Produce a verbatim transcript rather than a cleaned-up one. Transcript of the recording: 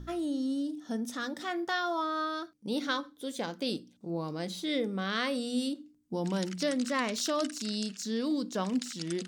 阿姨，很常看到啊。你好，猪小弟，我们是蚂蚁，我们正在收集植物种子，